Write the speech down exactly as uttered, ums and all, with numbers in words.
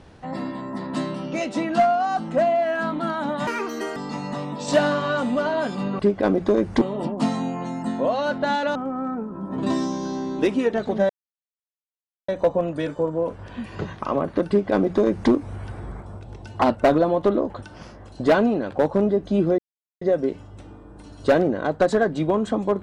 ঠিক আমি তো একটু দেখি এটা কোথায় কখন বের করব। আমার তো ঠিক আমি তো একটু হাত পাগলা মতো লোক, জানি না কখন যে কি হয়ে যাবে জানি না। আর তাছাড়া জীবন সম্পর্কে